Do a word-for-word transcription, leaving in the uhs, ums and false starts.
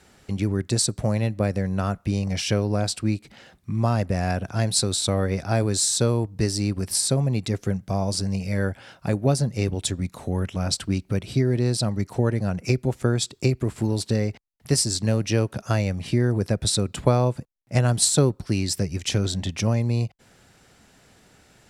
and you were disappointed by there not being a show last week, my bad. I'm so sorry. I was so busy with so many different balls in the air. I wasn't able to record last week, but here it is. I'm recording on April first, April Fool's Day. This is no joke. I am here with episode twelve, and I'm so pleased that you've chosen to join me.